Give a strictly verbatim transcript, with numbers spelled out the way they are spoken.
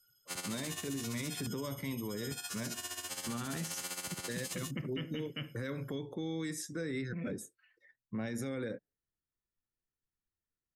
né? Infelizmente, doa quem doer, né? Mas é, é, um pouco, é um pouco isso daí, rapaz. Mas olha,